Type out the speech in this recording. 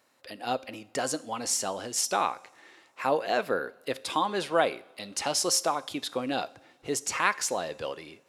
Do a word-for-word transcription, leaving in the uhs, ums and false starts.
and up, and he doesn't want to sell his stock. However, if Tom is right and Tesla stock keeps going up, his tax liability